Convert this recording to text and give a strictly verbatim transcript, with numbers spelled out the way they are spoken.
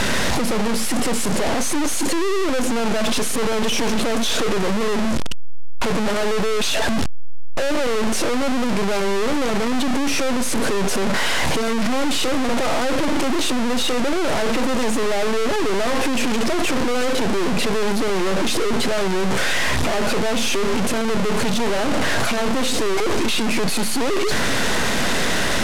Mesela bu site site aslında sitelerin en azından bahçesine bence çocuklar çıkabilir. Hadi mahallede yaşayan. Evet, ona bile güvenmiyorum ya, bence bu şöyle sıkıntı. Yani her şey, hatta iPad'de de şimdi bir şey değil mi? iPad'de de izin vermiyorlar ya, ne yapıyor çocuklar çok merak ediyor. Televizyon yok, işte ekran yok, arkadaş yok, bir tane bakıcı var, kardeş de yok, işin kötüsü.